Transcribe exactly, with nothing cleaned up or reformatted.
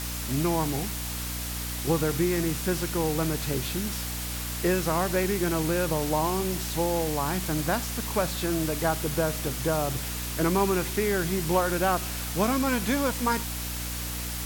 normal? Will there be any physical limitations? Is our baby going to live a long, full life? And that's the question that got the best of Dub. In a moment of fear, he blurted out, what am I going to do if my